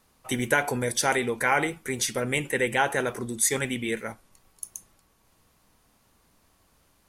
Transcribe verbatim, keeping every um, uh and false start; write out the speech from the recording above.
Attività commerciali locali principalmente legate alla produzione di birra.